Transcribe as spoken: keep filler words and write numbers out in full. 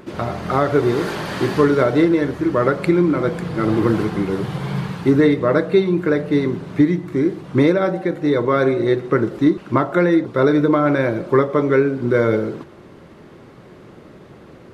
ஆகவே இப்பொழுது அதே நேரத்தில் வடக்கிலும் நடக்கு நடந்து கொண்டிருக்கின்றது. இதை வடக்கையும் கிழக்கையும் பிரித்து மேலாதிக்கத்தை அவ்வாறு ஏற்படுத்தி மக்களை பலவிதமான குழப்பங்கள் இந்த